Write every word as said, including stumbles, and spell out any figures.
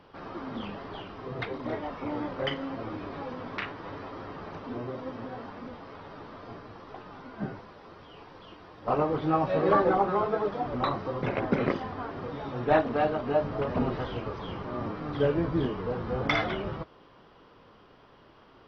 Kalau bos nama saya, nama nama bag bag bag dua koma satu. Jadi itu.